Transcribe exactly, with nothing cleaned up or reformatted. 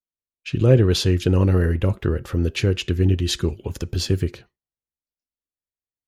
She later received an honorary doctorate from the Church Divinity School of the Pacific.